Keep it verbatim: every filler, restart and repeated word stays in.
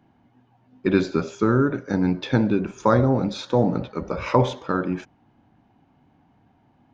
It is the third and intended final installment of the House Party film.